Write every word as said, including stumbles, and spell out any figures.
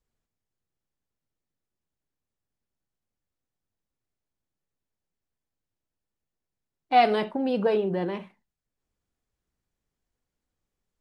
É, não é comigo ainda, né?